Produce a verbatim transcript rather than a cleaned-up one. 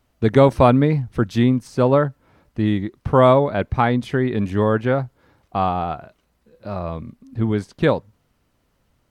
The GoFundMe for Gene Siller, the pro at Pine Tree in Georgia, uh, um, who was killed.